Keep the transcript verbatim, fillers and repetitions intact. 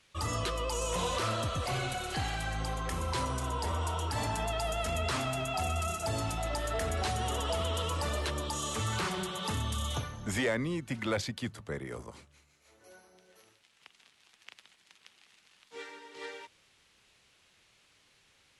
Διανύει την κλασική του περίοδο.